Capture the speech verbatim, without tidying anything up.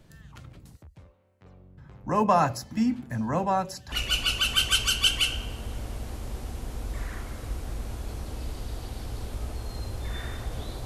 Robots beep and robots talk.